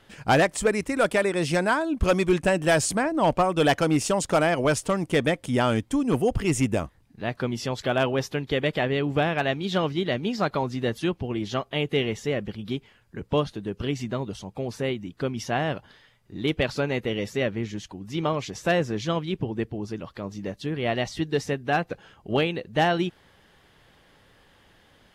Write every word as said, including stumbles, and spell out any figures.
À l'actualité locale et régionale, premier bulletin de la semaine, on parle de la commission scolaire Western Québec qui a un tout nouveau président. La commission scolaire Western Québec avait ouvert à la mi-janvier la mise en candidature pour les gens intéressés à briguer le poste de président de son conseil des commissaires. Les personnes intéressées avaient jusqu'au dimanche seize janvier pour déposer leur candidature et à la suite de cette date, Wayne Daly